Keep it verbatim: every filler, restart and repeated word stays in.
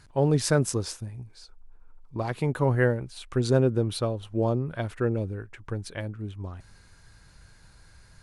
Only senseless things, lacking coherence, presented themselves one after another to Prince Andrew's mind.